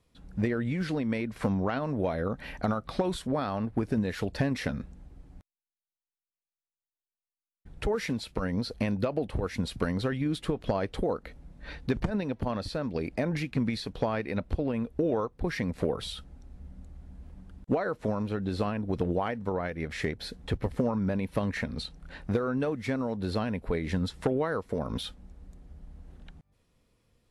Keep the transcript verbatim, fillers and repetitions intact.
They are usually made from round wire and are close wound with initial tension. Torsion springs and double torsion springs are used to apply torque. Depending upon assembly, energy can be supplied in a pulling or pushing force. Wire forms are designed with a wide variety of shapes to perform many functions. There are no general design equations for wire forms.